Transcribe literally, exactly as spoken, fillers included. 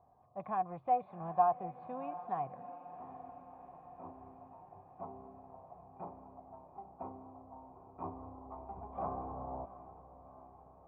A conversation with author Tui Snyder.